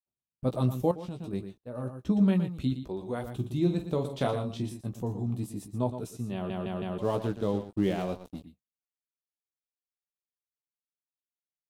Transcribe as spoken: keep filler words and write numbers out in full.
But unfortunately, there are too many people who have to deal with those challenges and for whom this is not a scenario, rather though reality.